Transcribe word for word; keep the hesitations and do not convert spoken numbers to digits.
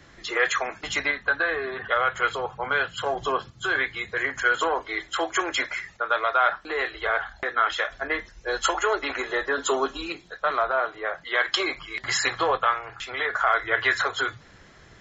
제 총리들이 근데 야가 줘서 보면 소조 저기들이 줘서기 촉종직 나다라다 레리아 나샤 아니 촉종디기 레든 조디 나다라리아 야르기 기실도 당 칭레카 야게 척수